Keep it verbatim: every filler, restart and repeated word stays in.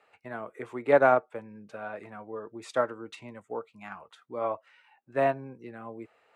You know, if we get up and uh, you know we're we start a routine of working out, well, then you know we